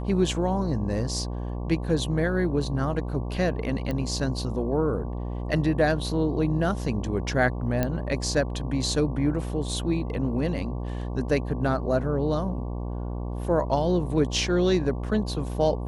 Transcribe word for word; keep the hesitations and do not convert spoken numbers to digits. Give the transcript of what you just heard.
He was wrong in this, because Mary was not a coquette in any sense of the word, and did absolutely nothing to attract men except to be so beautiful, sweet, and winning that they could not let her alone. For all of which surely the Prince of Fault